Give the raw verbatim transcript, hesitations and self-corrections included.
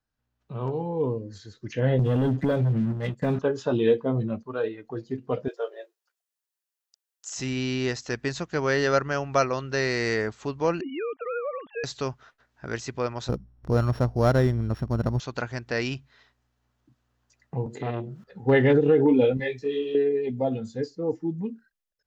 Oh, se escucha genial el plan. A mí me encanta salir a caminar por ahí, a cualquier parte también. Sí, este, pienso que voy a llevarme un balón de fútbol y otro de baloncesto. A ver si podemos a- podernos a jugar y nos encontramos otra gente ahí. Ok. ¿Juegas regularmente baloncesto o fútbol?